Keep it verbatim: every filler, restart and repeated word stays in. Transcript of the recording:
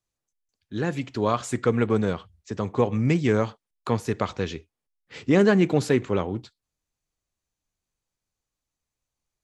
La victoire, c'est comme le bonheur. C'est encore meilleur quand c'est partagé. Et un dernier conseil pour la route.